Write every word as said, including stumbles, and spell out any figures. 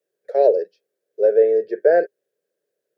college, living in Japan